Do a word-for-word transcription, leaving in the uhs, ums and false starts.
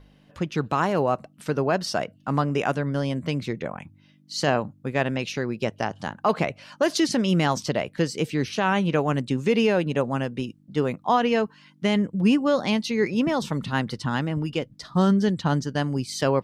Put your bio up for the website among the other million things you're doing. So we got to make sure we get that done. Okay, let's do some emails today, because if you're shy and you don't want to do video and you don't want to be doing audio, then we will answer your emails from time to time, and we get tons and tons of them. We so